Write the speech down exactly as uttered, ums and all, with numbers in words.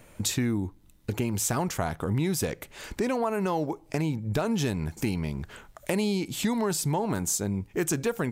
to a game soundtrack or music. They don't want to know any dungeon theming, any humorous moments, and it's a different